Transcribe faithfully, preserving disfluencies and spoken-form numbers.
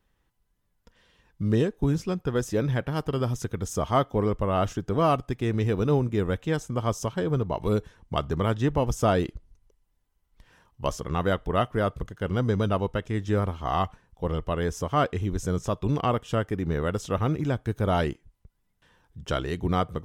මෙය ක්වීන්ස්ලන්ත වැසියන් හැට හතර දහසකට සහ කොරල් පරාශ්‍රිතව ආර්ථිකය මෙහෙවන ඔවුන්ගේ රැකියා සඳහා සහාය වන බව මධ්‍යම රජය පවසයි. වසර නවයක් පුරා ක්‍රියාත්මක කරන මෙම නව පැකේජය හරහා කොරල් පරය සහ එහි වෙසෙන සතුන් ආරක්ෂා කිරීමේ වැඩසටහන් ඉලක්ක කරයි. ජලයේ ගුණාත්මක